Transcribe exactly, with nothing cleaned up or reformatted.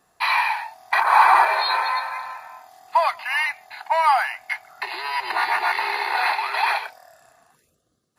Lucky Spike!